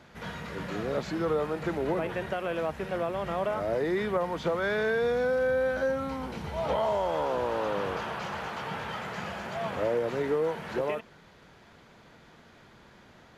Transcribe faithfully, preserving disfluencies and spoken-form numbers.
El primero ha sido realmente muy bueno. Va a intentar la elevación del balón ahora. Ahí, vamos a ver... ¡Oh! Ahí, amigo. Ya va.